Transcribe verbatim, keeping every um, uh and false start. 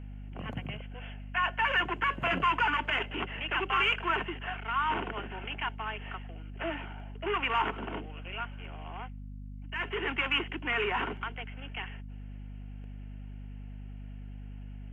Hätäkeskus. Tää, täällä joku tappaa toukaa nopeasti. Mikä joku tuli ikkunasti. Rauhoitu. Mikä paikkakunta? Äh, Ulvila. Ulvila, joo. Tähtisen tie viisikymmentäneljä. Anteeksi, mikä?